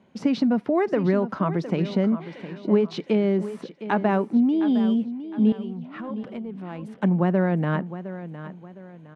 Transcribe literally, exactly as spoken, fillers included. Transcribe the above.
conversation before the real conversation, which is about me needing help and advice on whether or not